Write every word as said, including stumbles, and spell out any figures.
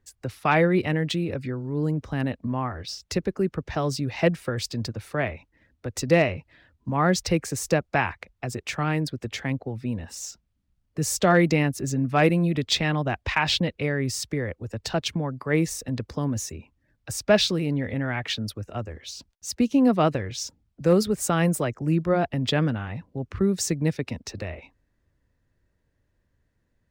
The fiery energy of your ruling planet Mars typically propels you headfirst into the fray, but today, Mars takes a step back as it trines with the tranquil Venus. This starry dance is inviting you to channel that passionate Aries spirit with a touch more grace and diplomacy, especially in your interactions with others. Speaking of others, those with signs like Libra and Gemini will prove significant today.